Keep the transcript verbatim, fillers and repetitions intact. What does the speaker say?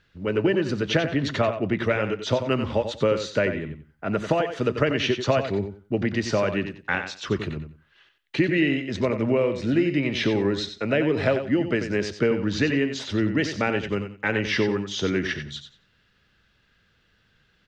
when the winners of the Champions Cup will be crowned at Tottenham Hotspur Stadium, and the fight for the Premiership title will be decided at Twickenham. Q B E is one of the world's leading insurers, and they will help your business build resilience through risk management and insurance solutions.